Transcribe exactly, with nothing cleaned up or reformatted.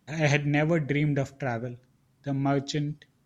I had never dreamed of travel, the merchant